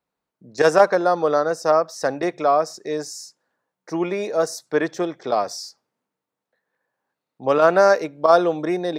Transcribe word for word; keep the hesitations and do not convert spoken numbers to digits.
Jazakallah Maulana Sahab, Sunday class is truly a spiritual class. Maulana Iqbal Umri ne